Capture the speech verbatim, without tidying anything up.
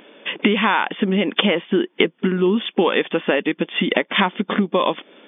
Det har simpelthen kastet et blodspor efter sig, det parti af kaffeklubber og